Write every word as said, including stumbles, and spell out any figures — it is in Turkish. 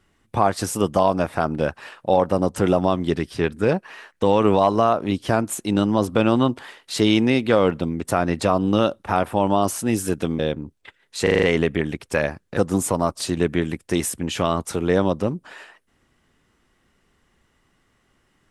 parçası da Down F M'de. Oradan hatırlamam gerekirdi. Doğru valla Weekend inanılmaz. Ben onun şeyini gördüm. Bir tane canlı performansını izledim. Ee, şeyle birlikte. Kadın sanatçıyla birlikte ismini şu an hatırlayamadım.